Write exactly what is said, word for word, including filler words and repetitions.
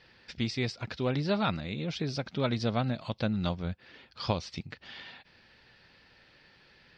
Wpis jest aktualizowany i już jest zaktualizowany o ten nowy hosting.